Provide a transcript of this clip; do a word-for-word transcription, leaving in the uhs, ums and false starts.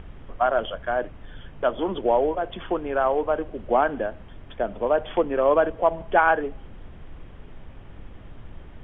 vara zvakare. Tazonzwawo vatifonerawo vari kuGwanda, tikanzwa vatifonerawo vari kwaMutare.